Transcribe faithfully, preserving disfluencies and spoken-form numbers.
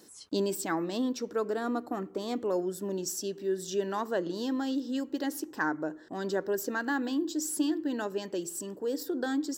Inicialmente, o programa contempla os municípios de Nova Lima e Rio Piracicaba, onde aproximadamente cento e noventa e cinco estudantes